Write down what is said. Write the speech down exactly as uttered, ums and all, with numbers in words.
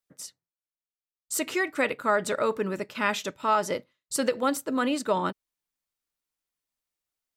Secured credit cards are opened with a cash deposit so that once the money's gone,